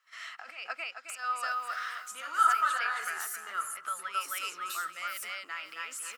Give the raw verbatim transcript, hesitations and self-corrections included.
Okay, okay, okay. So, so New Summer is the late, late or mid nineties.